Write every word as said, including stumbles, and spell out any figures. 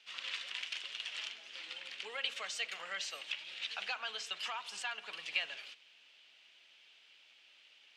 We're ready for our second rehearsal. I've got my list of props and sound equipment together.